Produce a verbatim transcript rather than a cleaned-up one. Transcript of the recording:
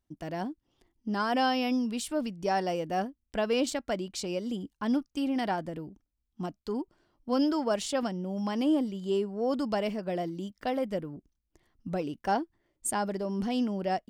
ನಂತರ, ನಾರಾಯಣ್ ವಿಶ್ವವಿದ್ಯಾಲಯದ ಪ್ರವೇಶ ಪರೀಕ್ಷೆಯಲ್ಲಿ ಅನುತ್ತೀರ್ಣರಾದರು ಮತ್ತು ಒಂದು ವರ್ಷವನ್ನು ಮನೆಯಲ್ಲಿಯೇ ಓದು-ಬರೆಹಗಳಲ್ಲಿ ಕಳೆದರು, ಬಳಿಕ ಸಾವಿರದ ಒಂಬೈನೂರ